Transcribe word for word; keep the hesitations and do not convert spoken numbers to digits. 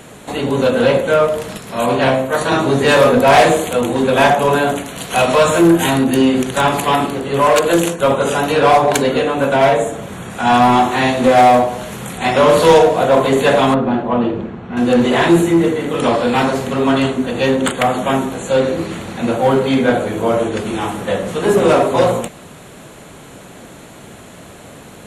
Who is the director? Uh, we have Prashant, who is here on the dais, uh, who is the lab donor uh, person, and the transplant urologist, Doctor Sanjay Rao, who is again on the dais, uh, and uh, and also uh, Doctor Isya Kamal, my colleague. And then the anesthesia people, Doctor Naga Subramaniam, again the transplant surgeon, and the whole team that we got is looking after that. So this is our first